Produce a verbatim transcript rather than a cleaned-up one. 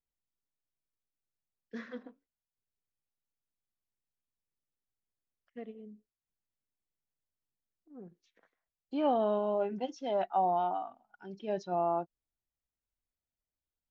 Carino. Mm. Io invece ho, anch'io ho